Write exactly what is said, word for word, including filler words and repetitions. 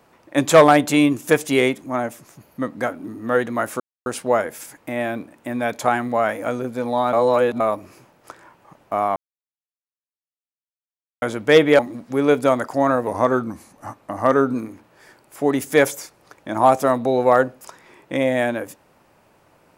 until nineteen fifty-eight, when I got married to my first wife. And in that time, why I lived in Long Island. Uh, uh, as a baby, we lived on the corner of one hundred forty-fifth and Hawthorne Boulevard. And if,